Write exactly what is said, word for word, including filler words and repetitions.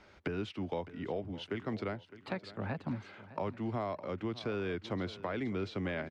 Badestuerock i Aarhus. Velkommen til dig. Tak skal du have, Thomas. Og du har, og du har taget Thomas Spejling med, som er